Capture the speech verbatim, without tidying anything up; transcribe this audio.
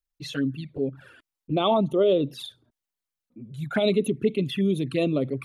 certain people. Now on Threads, you kind of get to pick and choose again, like, okay,